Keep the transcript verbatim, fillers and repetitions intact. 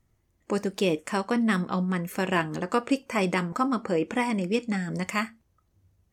โปรตุเกสเขาก็นำเอามันฝรั่งแล้วก็พริกไทยดำเข้ามาเผยแพร่ในเวียดนามนะคะ